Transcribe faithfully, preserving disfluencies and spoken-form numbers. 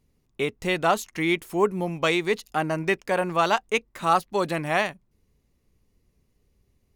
ਇੱਥੇ ਦਾ street food Mumbai ਵਿੱਚ ਅਨੰਦਿਤ ਕਰਨ ਵਾਲਾ ਇੱਕ ਖ਼ਾਸ ਭੋਜਨ ਹੈ।